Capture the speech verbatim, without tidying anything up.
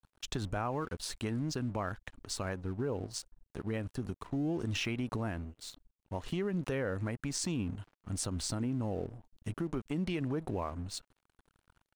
his bower of skins and bark beside the rills that ran through the cool and shady glens, while here and there might be seen, on some sunny knoll, a group of Indian wigwams,